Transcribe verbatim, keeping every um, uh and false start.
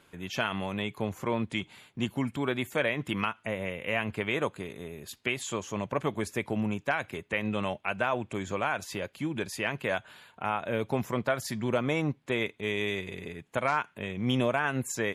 diciamo, nei confronti di culture differenti, ma è, è anche vero che eh, spesso sono proprio queste comunità che tendono ad autoisolarsi, a chiudersi, anche a, a eh, confrontarsi duramente eh, tra eh, minoranze